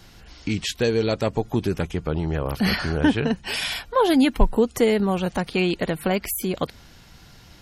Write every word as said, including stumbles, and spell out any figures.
I cztery lata pokuty takie pani miała w takim razie? Może nie pokuty, może takiej refleksji, od